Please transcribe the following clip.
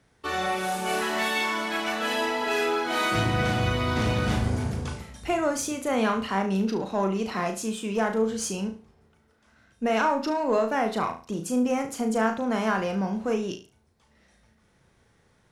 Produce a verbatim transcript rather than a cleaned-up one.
佩洛西赞扬台民主后离台继续亚洲之行。美澳中俄外长抵金边参加东南亚联盟会议。